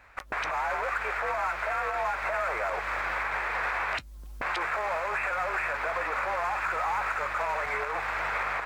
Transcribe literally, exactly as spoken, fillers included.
Whiskey four, Ontario, Ontario. two four, Ocean, Ocean, W four, Oscar, Oscar calling you.